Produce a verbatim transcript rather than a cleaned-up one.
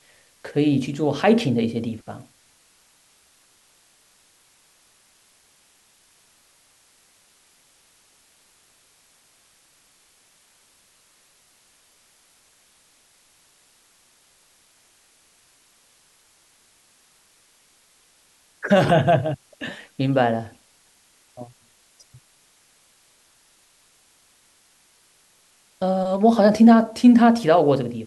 可以去做 hiking 的一些地方。明白了。哦呃，我好像听他听他提到过这个地方。